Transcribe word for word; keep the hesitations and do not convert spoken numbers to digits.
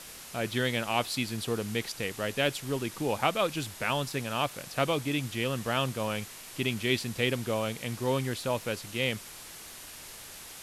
uh, during an off-season sort of mixtape, right? That's really cool. How about just balancing an offense? How about getting Jaylen Brown going, getting Jason Tatum going, and growing yourself as a game?